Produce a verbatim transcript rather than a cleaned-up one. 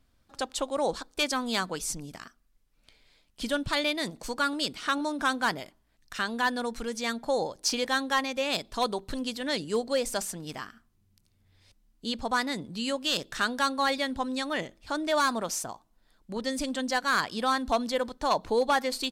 접촉으로 확대 정의하고 있습니다. 기존 판례는 국악 및 학문 강간을 강간으로 부르지 않고 질강간에 대해 더 높은 기준을 요구했었습니다. 이 법안은 뉴욕의 강간과 관련 법령을 현대화함으로써 모든 생존자가 이러한 범죄로부터 보호받을 수